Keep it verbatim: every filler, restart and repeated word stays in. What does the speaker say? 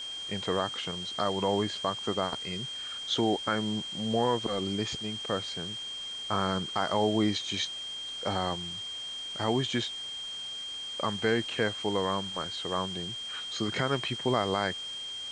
interactions, I would always factor that in. So I'm more of a listening person, and I always just um I always just I'm very careful around my surroundings. So the kind of people I like